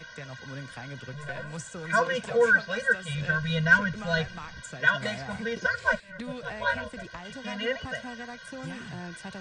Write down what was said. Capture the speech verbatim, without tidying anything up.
der noch unbedingt reingedrückt werden musste und so. Ich glaube schon, dass das äh, schon immer ein Markenzeichen war. Ja. Du äh, kennst ja die alte Radio-Partei-Redaktion. Ja. Äh,